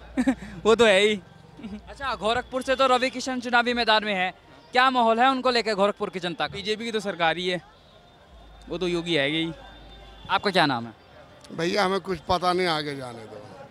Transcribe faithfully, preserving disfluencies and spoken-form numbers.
वो तो है ही। अच्छा, गोरखपुर से तो रवि किशन चुनावी मैदान में है, क्या माहौल है उनको लेकर गोरखपुर की जनता का? बीजेपी की तो सरकार ही है, वो तो योगी है ही। आपका क्या नाम है? भैया हमें कुछ पता नहीं, आगे जाने दो।